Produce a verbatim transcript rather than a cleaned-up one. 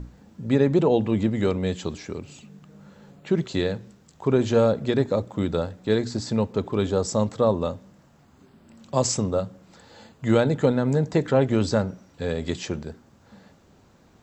birebir olduğu gibi görmeye çalışıyoruz. Türkiye kuracağı gerek Akkuyu'da gerekse Sinop'ta kuracağı santralla aslında güvenlik önlemlerini tekrar gözden geçirdi.